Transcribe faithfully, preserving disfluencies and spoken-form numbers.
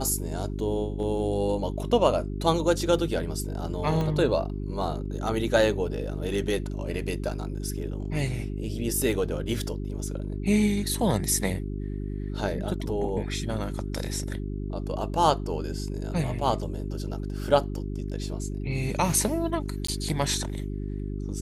ますね。あと、まあ、言葉が、単語が違うときありますね。あの、あ例えば、まあ、アメリカ英語であのエレベーターはエレベーターなんですけれども、あ、はいはい。イギリス英語ではリフトって言いますからね。へえ、そうなんですね。はい。ちょあっと僕もと、知らなかったですね。あと、アパートをですね、あはいの、アはいパーはい。トメントじゃなくて、フラットって言ったりしますね。えー、あ、それはなんか聞きましたね。そう